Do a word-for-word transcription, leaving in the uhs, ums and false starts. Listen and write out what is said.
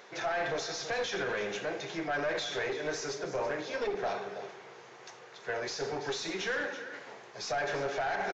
tied to a suspension arrangement to keep my legs straight and assist the bone in healing properly. It's a fairly simple procedure, aside from the fact that